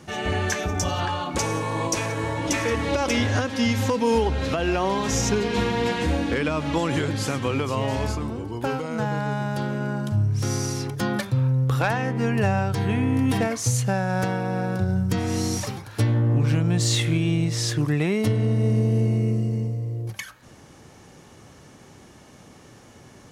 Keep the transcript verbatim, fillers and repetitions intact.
Qui fait de Paris un petit faubourg de Valence et la banlieue de Saint-Paul-de-Vence. Près de la rue d'Assas, où je me suis saoulé.